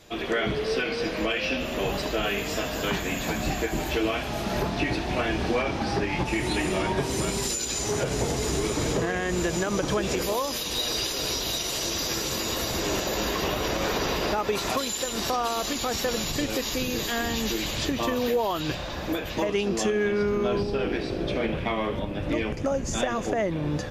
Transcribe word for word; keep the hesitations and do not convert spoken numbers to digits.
Underground service information for today, Saturday the twenty-fifth of July. Due to planned works, the Jubilee line is and at number twenty-four. That'll be three seven five, three five seven, two fifteen and two two one. Heading to no service between Harrow on the Hill like Southend.